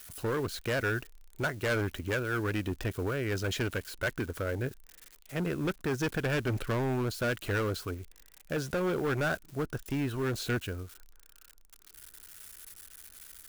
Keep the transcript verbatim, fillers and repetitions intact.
The floor was scattered, not gathered together, ready to take away as I should have expected to find it, and it looked as if it had been thrown aside carelessly, as though it were not what the thieves were in search of.